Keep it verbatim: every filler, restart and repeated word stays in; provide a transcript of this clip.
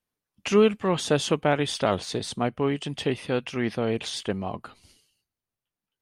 Drwy'r broses o beristalsis mae bwyd yn teithio drwyddo i'r stumog.